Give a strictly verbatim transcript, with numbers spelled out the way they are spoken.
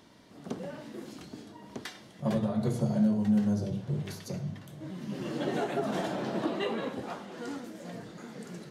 Aber danke für eine Runde mehr Selbstbewusstsein.